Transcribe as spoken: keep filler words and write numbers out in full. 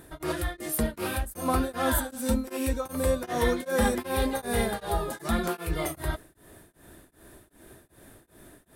Mami asizimigo milaule nene